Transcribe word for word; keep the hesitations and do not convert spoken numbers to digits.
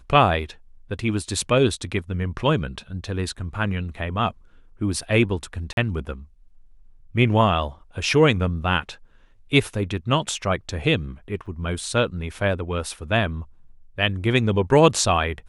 replied that he was disposed to give them employment until his companion came up, who was able to contend with them. Meanwhile, assuring them that, if they did not strike to him, it would most certainly fare the worse for them, then giving them a broadside,